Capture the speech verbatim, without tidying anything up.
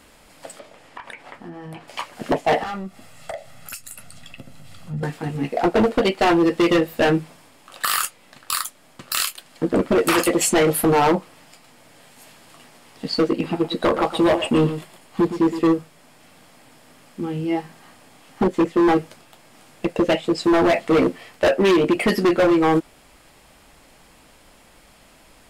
Uh, like I say, um, I'm going to put it down with a bit of, um, I'm going to put it with a bit of snail for now, just so that you haven't got, got to watch me hunting through my, uh, hunting through my, my possessions for my wet glue. But really, because we're going on